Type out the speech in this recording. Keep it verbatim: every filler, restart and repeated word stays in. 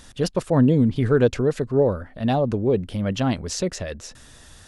Just before noon, he heard a terrific roar, and out of the wood came a giant with six heads.